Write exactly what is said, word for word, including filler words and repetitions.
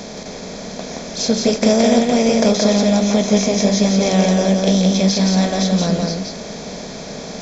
Su picadura puede causar una fuerte sensación de ardor e hinchazón a los humanos.